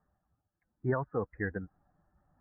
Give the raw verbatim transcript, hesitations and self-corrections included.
He also appeared in